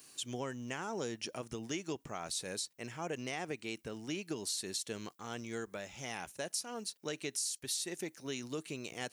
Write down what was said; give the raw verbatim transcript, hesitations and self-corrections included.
more knowledge of the legal process and how to navigate the legal system on your behalf. That sounds like it's specifically looking at